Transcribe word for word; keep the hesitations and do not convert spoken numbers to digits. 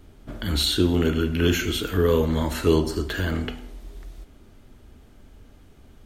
and soon a delicious aroma filled the tent.